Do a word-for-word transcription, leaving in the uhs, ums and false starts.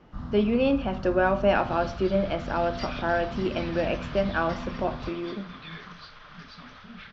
The union have the welfare of our students as our top priority and will extend our support to you.